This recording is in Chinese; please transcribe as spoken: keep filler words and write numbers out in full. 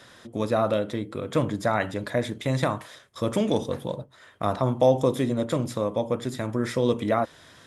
国家的这个政治家已经开始偏向和中国合作了啊，他们包括最近的政策，包括之前不是收了比亚